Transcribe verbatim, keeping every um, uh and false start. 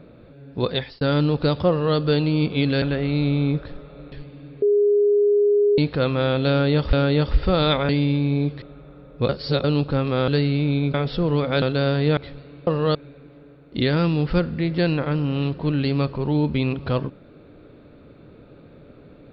وإحسانك قربني إليك كما لا يخفى عليك وأسألك ما لا يعسر عليك يا مفرجا عن كل مكروب كرب